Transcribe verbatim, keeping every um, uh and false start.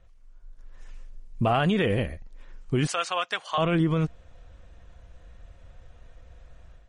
만일에 을사사화 때 화를 입은